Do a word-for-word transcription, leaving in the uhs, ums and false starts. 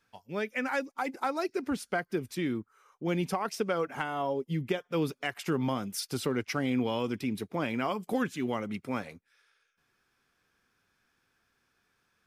Like, and I, I, I like the perspective too, when he talks about how you get those extra months to sort of train while other teams are playing. Now, of course you want to be playing.